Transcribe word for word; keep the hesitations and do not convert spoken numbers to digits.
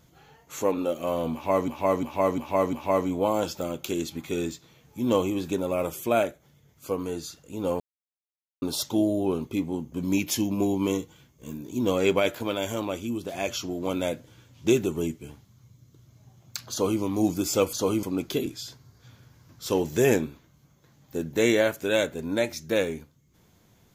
from the um, Harvey Harvey Harvey Harvey Harvey Weinstein case, because you know he was getting a lot of flack from his you know from the school and people, the Me Too movement, and you know everybody coming at him like he was the actual one that did the raping. So he removed himself so he from the case. So then, the day after that, the next day,